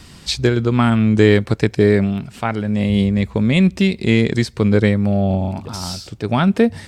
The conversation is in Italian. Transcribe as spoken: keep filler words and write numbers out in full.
C'è delle domande, potete farle nei, nei commenti e risponderemo yes. a tutte quante.